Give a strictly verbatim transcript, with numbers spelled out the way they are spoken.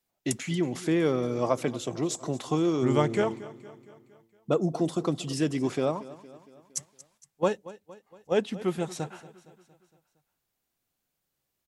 Et puis, on fait euh, Rafael dos Anjos contre... Euh, le vainqueur bah, ou contre, comme tu disais, Diego Ferreira. Ouais, ouais, tu peux faire ça.